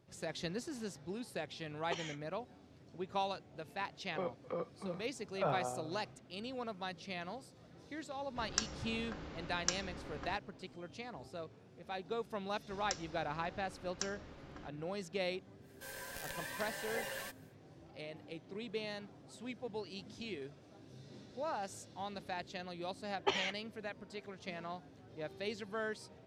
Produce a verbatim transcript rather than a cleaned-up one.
section. This is this blue section right in the middle. We call it the fat channel. So basically, if I select any one of my channels, here's all of my E Q and dynamics for that particular channel. So if I go from left to right, you've got a high-pass filter, a noise gate, a compressor, and a three-band sweepable E Q. Plus, on the fat channel, you also have panning for that particular channel. You have phase reverse,